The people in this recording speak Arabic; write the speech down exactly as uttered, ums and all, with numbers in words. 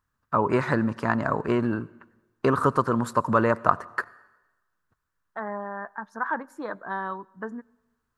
او ايه حلمك يعني، او ايه ال... ايه الخطط المستقبلية بتاعتك؟ آه، انا بصراحه نفسي ابقى بزنس